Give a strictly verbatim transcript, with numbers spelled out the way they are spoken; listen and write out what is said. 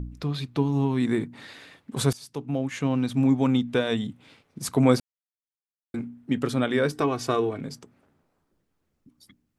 y todo, y de, o sea, es stop motion, es muy bonita y es como es, mi personalidad está basado en esto.